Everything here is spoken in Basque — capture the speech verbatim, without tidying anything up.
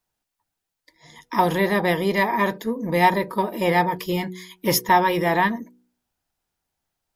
Aurrera begira hartu beharreko erabakien eztabaidaran txertatuta.